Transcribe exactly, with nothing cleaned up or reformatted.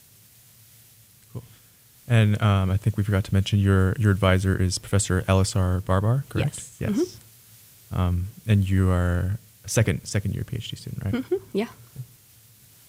Cool. And um, I think we forgot to mention your your advisor is Professor Alisar Barbar, correct? Yes. Yes. Mm-hmm. Um, and you are a second second year PhD student, right? Mm-hmm. Yeah.